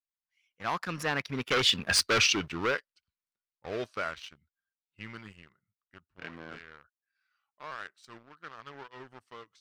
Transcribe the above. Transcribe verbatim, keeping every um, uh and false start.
It all comes down to communication. Especially direct, old-fashioned, human to human. Good point Amen. there. All right, so we're gonna. I know we're over, folks.